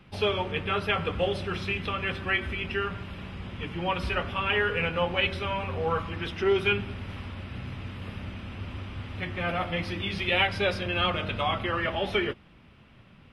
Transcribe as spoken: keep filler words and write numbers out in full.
So it does have the bolster seats on there. It's a great feature. If you want to sit up higher in a no-wake zone, or if you're just cruising, pick that up. Makes it easy access in and out at the dock area. Also, your